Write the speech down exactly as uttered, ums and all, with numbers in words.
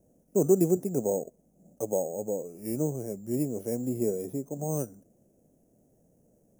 no don't even think about about about you know have building a family here I say come on